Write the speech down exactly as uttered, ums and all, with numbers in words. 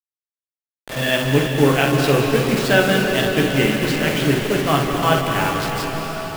and look for episode fifty-seven and fifty-eight. Just actually click on podcasts